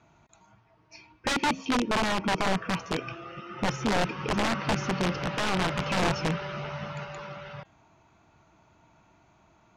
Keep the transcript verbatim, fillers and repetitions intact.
Previously reliably Democratic, Mercedes is now considered a bellwether county.